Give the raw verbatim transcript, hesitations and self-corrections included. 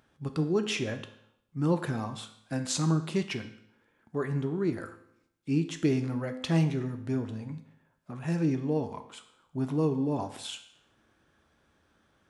but the woodshed, milkhouse, and summer kitchen were in the rear, each being a rectangular building of heavy logs with low lofts.